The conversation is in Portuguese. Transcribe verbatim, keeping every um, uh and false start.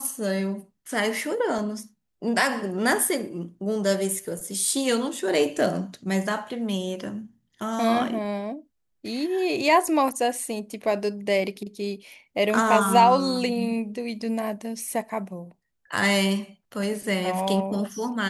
Nossa, eu saio chorando. Na, na segunda vez que eu assisti, eu não chorei tanto, mas na primeira, ai, Aham. E, e as mortes assim, tipo a do Derek, que era um casal ah, lindo e do nada se acabou. é, pois é, fiquei Nossa.